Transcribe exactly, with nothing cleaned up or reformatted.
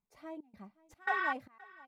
ใช่ไงคะใช่ไงคะ